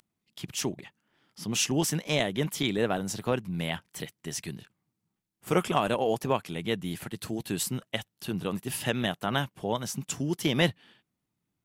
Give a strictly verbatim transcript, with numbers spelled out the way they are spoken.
Kipchoge, som slo sin egen tidligere verdensrekord med tretti sekunder. For å klare å tilbakelegge de førtito tusen ett hundre nittifem meterne på nesten to timer,